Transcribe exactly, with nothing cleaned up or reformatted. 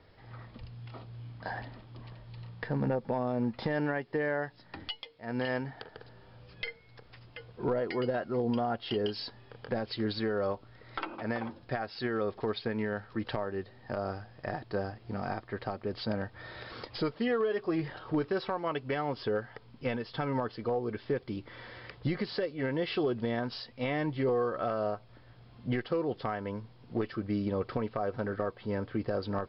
Coming up on ten right there, and then right where that little notch is, that's your zero. And then past zero, of course, then you're retarded uh, at uh, you know, after top dead center. So theoretically, with this harmonic balancer and its timing marks that go all the way to fifty, you could set your initial advance and your uh, your total timing, which would be, you know, twenty-five hundred R P M, three thousand R P M.